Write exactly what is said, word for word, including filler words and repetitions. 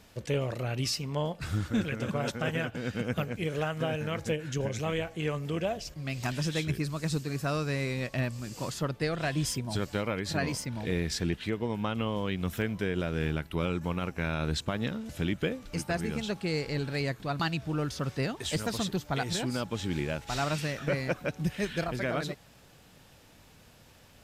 sorteo rarísimo, le tocó a España con Irlanda del Norte, Yugoslavia y Honduras. Me encanta ese tecnicismo sí. que has utilizado de eh, sorteo rarísimo. Sorteo rarísimo. rarísimo. Eh, se eligió como mano inocente la del actual monarca de España, Felipe. ¿Estás diciendo que el rey actual manipuló el sorteo? Es ¿Estas son tus palabras? Es una posibilidad. Palabras de, de, de, de Rafael. Es que además,